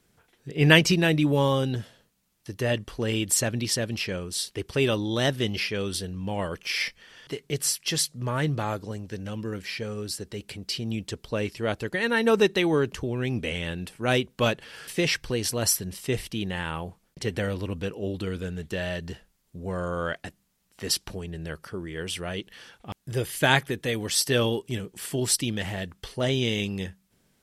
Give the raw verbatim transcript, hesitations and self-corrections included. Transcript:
In nineteen ninety-one, the Dead played seventy-seven shows. They played eleven shows in March. It's just mind-boggling the number of shows that they continued to play throughout their – and I know that they were a touring band, right? But Phish plays less than fifty now. They're a little bit older than the Dead were at this point in their careers, right? Uh, the fact that they were still, you know, full steam ahead playing